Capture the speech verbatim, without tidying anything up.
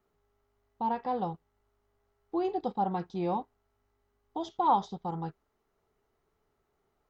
Παρακαλώ, πού είναι το φαρμακείο; Πώς πάω στο φαρμακείο;